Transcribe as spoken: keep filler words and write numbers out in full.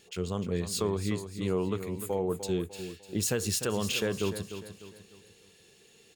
aren't we? So he's, you know, looking forward to. He says he's still on schedule to